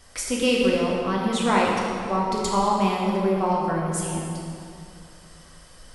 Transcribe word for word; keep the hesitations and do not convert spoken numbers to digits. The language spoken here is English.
Sir Gabriel, on his right, walked a tall man with a revolver in his hand.